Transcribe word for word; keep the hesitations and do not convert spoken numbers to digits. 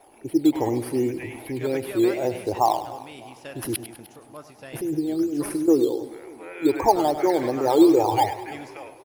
这是对孔医师，今天十月二十号，今天医师又有有空来跟我们聊一聊哦。